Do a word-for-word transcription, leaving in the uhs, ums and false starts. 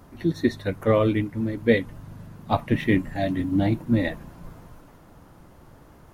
Little sister crawled into my bed after she'd had a nightmare.